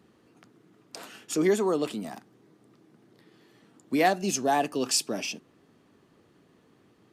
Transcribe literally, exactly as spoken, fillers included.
So here's what we're looking at. We have these radical expressions.